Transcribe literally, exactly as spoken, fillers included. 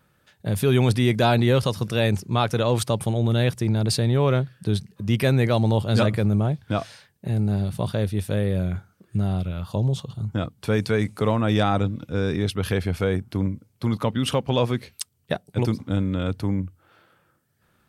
En veel jongens die ik daar in de jeugd had getraind, maakten de overstap van onder negentien naar de senioren. Dus die kende ik allemaal nog en ja. zij kenden mij. Ja. En uh, van G V V uh, naar uh, Gommels gegaan. Ja, twee, twee coronajaren. Uh, eerst bij G V V, toen, toen het kampioenschap geloof ik. Ja, klopt. En toen, en, uh, toen